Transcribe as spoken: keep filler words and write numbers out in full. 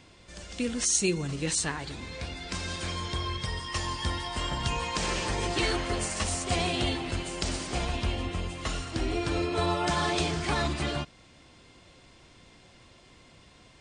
pelo seu aniversário.